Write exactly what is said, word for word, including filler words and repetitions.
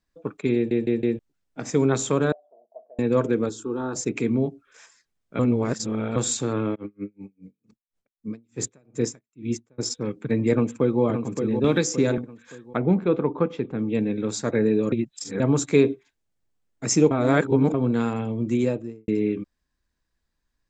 porque de- de- de- hace unas horas un contenedor de basura se quemó en WhatsApp. Los ah, manifestantes activistas ah, prendieron fuego a contenedores y al- algún que otro coche también en los alrededores. Digamos que ha sido para dar como una, un día de